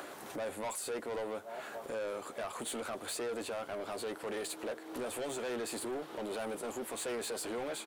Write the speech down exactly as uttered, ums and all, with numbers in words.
Wij verwachten zeker wel dat we uh, ja, goed zullen gaan presteren dit jaar en we gaan zeker voor de eerste plek. Dat is voor ons een realistisch doel, want we zijn met een groep van zevenenzestig jongens.